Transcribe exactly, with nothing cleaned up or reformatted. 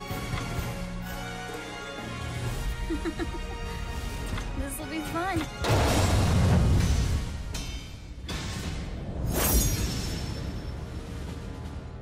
This'll be fun.